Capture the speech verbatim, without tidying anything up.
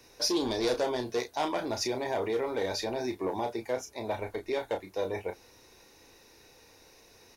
Casi inmediatamente, ambas naciones abrieron legaciones diplomáticas en las respectivas capitales.